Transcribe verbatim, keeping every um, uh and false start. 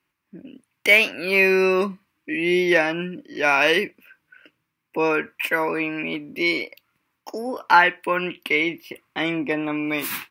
Thank you, Rian Yai, for showing me the cool iPhone case I'm gonna make.